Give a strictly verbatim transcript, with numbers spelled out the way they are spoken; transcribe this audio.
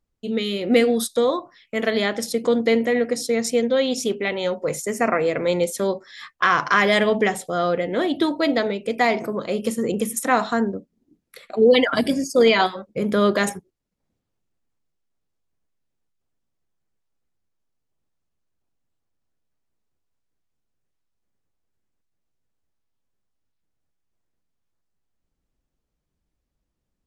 y me, me gustó. En realidad estoy contenta en lo que estoy haciendo y sí planeo pues desarrollarme en eso a, a largo plazo ahora, ¿no? Y tú cuéntame, ¿qué tal? ¿Cómo, en qué, estás- en qué estás trabajando? O bueno, ¿a qué has estudiado en todo caso?